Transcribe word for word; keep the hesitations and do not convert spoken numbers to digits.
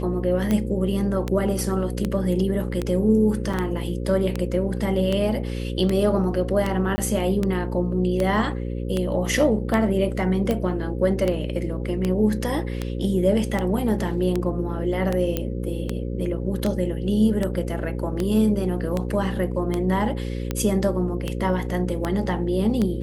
como que vas descubriendo cuáles son los tipos de libros que te gustan, las historias que te gusta leer, y medio como que puede armarse ahí una comunidad, eh, o yo buscar directamente cuando encuentre lo que me gusta. Y debe estar bueno también como hablar de, de, de los gustos de los libros que te recomienden o que vos puedas recomendar. Siento como que está bastante bueno también, y